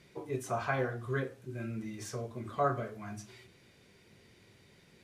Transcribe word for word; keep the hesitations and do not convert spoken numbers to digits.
It's a higher grit than the silicon carbide ones.